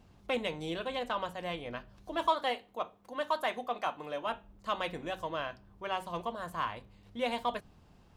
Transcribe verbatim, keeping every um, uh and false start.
เป็นอย่างนี้แล้วก็ยังจะมาแสดงอย่างนะกูไม่เข้าใจแบบกูไม่เข้าใจผู้กำกับมึงเลยว่าทำไมถึงเลือกเขามาเวลาซ้อมก็มาสายเรียกให้เข้าไป